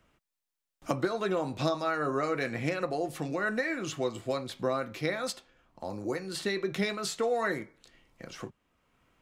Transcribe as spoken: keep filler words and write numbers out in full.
A building on Palmyra Road in Hannibal, from where news was once broadcast, on Wednesday became a story. As